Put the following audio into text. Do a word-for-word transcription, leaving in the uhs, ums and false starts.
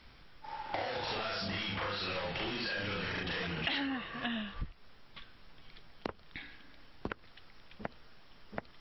All Class D personnel, please enter the containment.